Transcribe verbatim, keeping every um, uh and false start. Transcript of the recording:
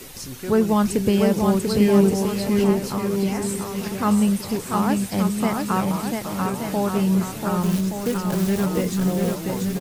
We want to be we able to be able to um, yes, coming to us and set up according um, a little bit more.